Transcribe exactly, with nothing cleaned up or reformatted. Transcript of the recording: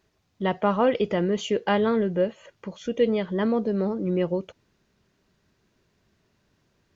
La parole est à Monsieur Alain Leboeuf, pour soutenir l'amendement numéro trois.